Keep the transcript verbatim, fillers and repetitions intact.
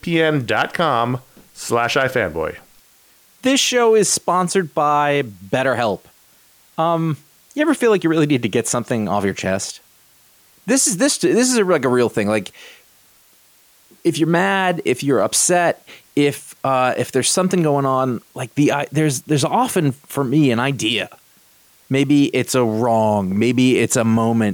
pn.com slash iFanboy. This show is sponsored by BetterHelp. Um, you ever feel like you really need to get something off your chest? This is this this is a, like a real thing. Like, if you're mad, if you're upset, if uh, if there's something going on, like the uh, there's there's often for me an idea. Maybe it's a wrong. Maybe it's a moment